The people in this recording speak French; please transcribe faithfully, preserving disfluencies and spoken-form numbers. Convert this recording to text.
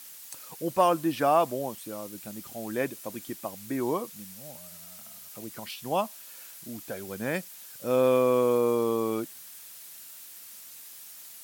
On parle déjà, bon, c'est avec un écran O L E D fabriqué par B O E, mais non, un fabricant chinois ou taïwanais. Euh,